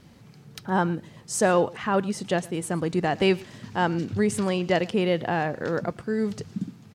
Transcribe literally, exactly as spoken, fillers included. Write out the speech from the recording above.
Um, so how do you suggest the Assembly do that? They've um, recently dedicated uh, or approved